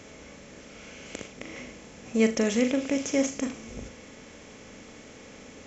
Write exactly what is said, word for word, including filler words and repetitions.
я тоже люблю тесто